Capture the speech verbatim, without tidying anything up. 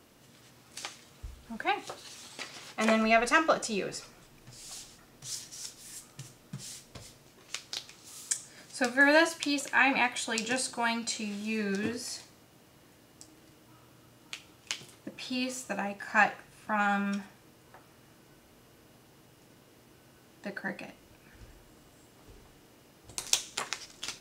Okay, and then we have a template to use. So for this piece, I'm actually just going to use the piece that I cut from the Cricut.